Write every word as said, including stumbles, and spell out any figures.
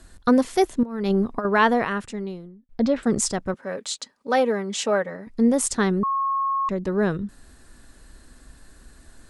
On the fifth morning, or rather afternoon, a different step approached, lighter and shorter, and this time entered the room.